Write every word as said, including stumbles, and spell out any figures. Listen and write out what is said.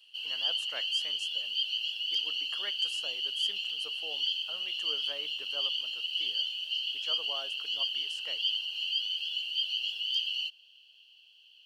In an abstract sense, then, it would be correct to say that symptoms are formed only to evade development of fear, which otherwise could not be escaped.